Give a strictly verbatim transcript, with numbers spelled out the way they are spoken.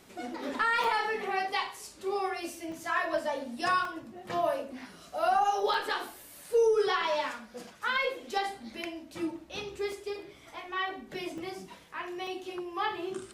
I haven't heard that story since I was a young boy. Oh, what a fool I am. I've just been too interested in my business and making money